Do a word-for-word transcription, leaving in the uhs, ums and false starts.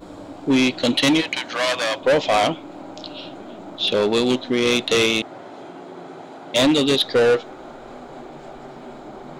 we continue to draw the profile. So we will create a end of this curve